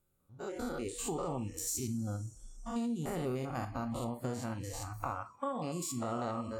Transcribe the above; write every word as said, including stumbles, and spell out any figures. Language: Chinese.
特别触动你的心呢？欢迎你在留言板当中分享你的想法，让我们一起聊聊你的